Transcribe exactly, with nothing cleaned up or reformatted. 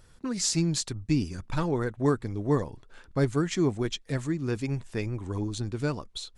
There seems to be a power at work in the world, by virtue of which every living thing grows and develops.